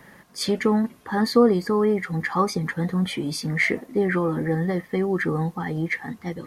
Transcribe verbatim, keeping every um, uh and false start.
其中盘索里作为一种朝鲜传统曲艺形式列入了人类非物质文化遗产代表